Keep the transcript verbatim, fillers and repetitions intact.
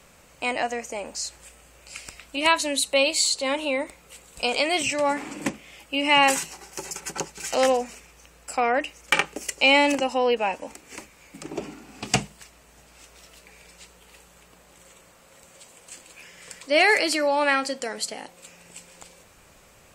and other things. You have some space down here, and in this drawer you have a little card and the Holy Bible. There is your wall-mounted thermostat.